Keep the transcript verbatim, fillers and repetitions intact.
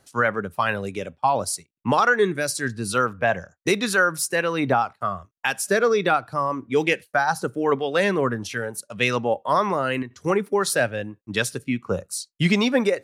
forever to finally get a policy. Modern investors deserve better. They deserve Steadily dot com. At Steadily dot com, you'll get fast, affordable landlord insurance available online twenty-four seven in just a few clicks. You can even get